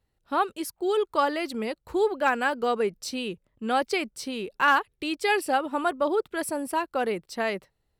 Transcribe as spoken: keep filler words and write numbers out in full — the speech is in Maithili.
हम इस्कुल कॉलेजमे खूब गाना गबैत छी, नचैत छी आ टीचरसब हमर बहुत प्रशंसा करैत छथि।